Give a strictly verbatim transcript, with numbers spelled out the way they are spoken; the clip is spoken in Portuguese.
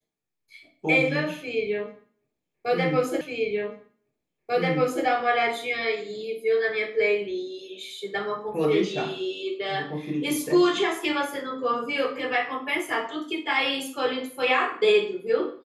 Ei, meu Ouvi. filho, ou Hum, depois você, filho, ou depois hum, você dá uma olhadinha aí, viu, na minha playlist, dá uma pode deixar. Vou conferida. conferir tudo Escute certinho. as que você nunca ouviu, porque vai compensar. Tudo que tá aí escolhido foi a dedo, viu?